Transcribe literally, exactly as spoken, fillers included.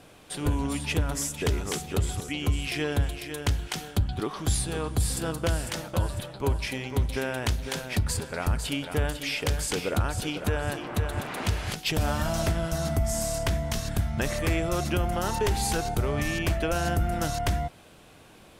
svůj čas, dej ho do svíže, trochu si od sebe odpočiňte, však se vrátíte, však se vrátíte. Čas, nechej ho doma, běž se projít ven,